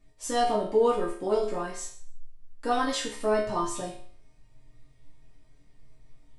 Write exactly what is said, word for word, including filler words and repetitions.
Serve on a border of boiled rice. Garnish with fried parsley.